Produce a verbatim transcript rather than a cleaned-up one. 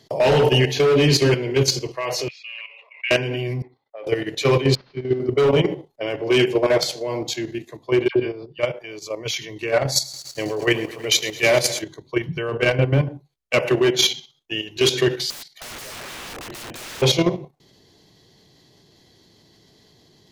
All of the utilities are in the midst of the process of abandoning uh, their utilities to the building, and I believe the last one to be completed is, is uh, Michigan Gas, and we're waiting for Michigan Gas to complete their abandonment, after which the district's